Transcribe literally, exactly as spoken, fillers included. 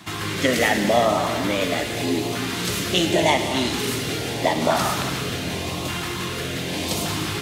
De la mort naît la vie, et de la vie, la mort.